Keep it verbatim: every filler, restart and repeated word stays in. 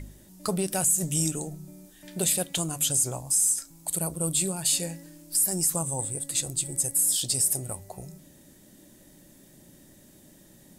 Kobieta z Sybiru, doświadczona przez los, która urodziła się w Stanisławowie w tysiąc dziewięćset trzydziestym roku.